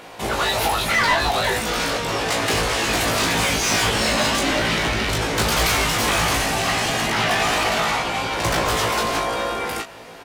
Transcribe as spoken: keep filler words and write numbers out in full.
Reinforcements on the way.